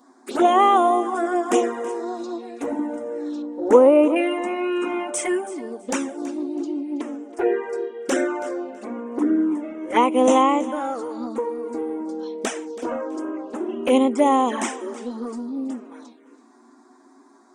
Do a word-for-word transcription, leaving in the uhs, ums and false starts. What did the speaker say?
Yeah, waiting to bloom like a light bulb in a dark room.